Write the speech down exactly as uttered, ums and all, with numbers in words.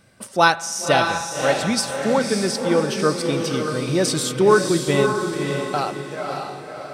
flat seven, right? So he's fourth in this field in strokes gained tee green. He has historically been uh,